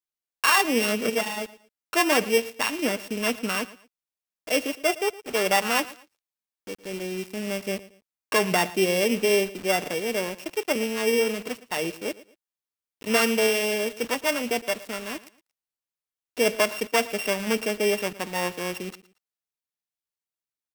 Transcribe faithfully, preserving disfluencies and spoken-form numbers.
Años, ya como diez años, si no es más. Existen estos programas de televisión, no sé, combatientes, guerreros, sé que también ha habido en otros países, donde supuestamente hay personas, que por supuesto son, muchos de ellos son famosos y